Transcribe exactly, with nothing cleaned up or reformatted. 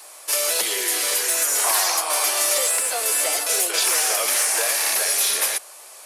The Sunset Nation. Sunset Nation.